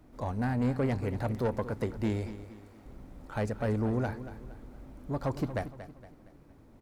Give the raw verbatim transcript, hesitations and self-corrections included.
ก่อนหน้านี้ก็ยังเห็นทำตัวปกติดีใครจะไปรู้ล่ะว่าเขาคิดแบบ